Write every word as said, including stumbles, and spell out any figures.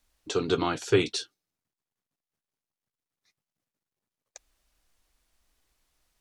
under my feet.